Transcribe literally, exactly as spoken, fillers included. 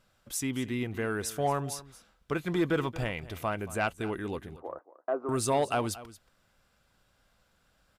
C B D in various forms, but it can be a bit of a pain to find exactly what you're looking for. As a result, I was